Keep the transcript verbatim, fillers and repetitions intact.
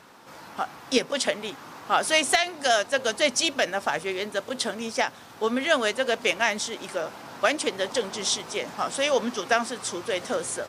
好也不成立。好，所以三个这个最基本的法学原则不成立下，我们认为这个扁案是一个完全的政治事件。好，所以我们主张是除罪特赦。